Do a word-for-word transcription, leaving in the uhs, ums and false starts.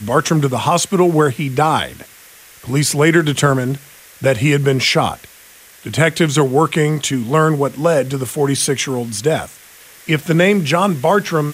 Bartram to the hospital where he died. Police later determined that he had been shot. Detectives are working to learn what led to the forty-six-year-old's death. If the name John Bartram